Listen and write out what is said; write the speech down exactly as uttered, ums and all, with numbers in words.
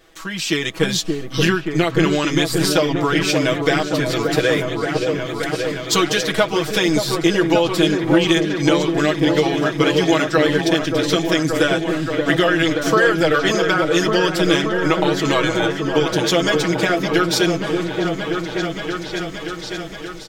Appreciate it, because you're not going to want to miss the celebration of baptism today. So just a couple of things in your bulletin. Read it. No, we're not going to go over it, but I do want to draw your attention to some things that regarding prayer that are in the in the bulletin and also not in the bulletin. So I mentioned Kathy Dirksen.